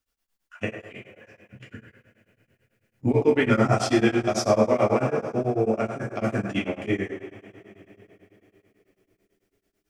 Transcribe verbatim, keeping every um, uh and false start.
¿Vos qué opinás así del asado paraguayo o arge- argentino? Que